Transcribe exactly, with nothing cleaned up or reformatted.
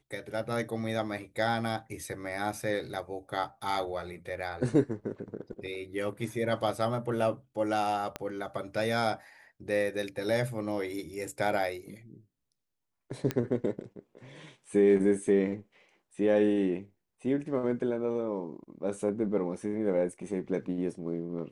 que trata de comida mexicana y se me hace la boca agua, literal. Si yo quisiera pasarme por la, por la, por la pantalla de- del teléfono y, y estar ahí. Sí, sí, sí. Sí hay. Sí, últimamente le han dado bastante promoción y la verdad es que sí hay platillos muy, muy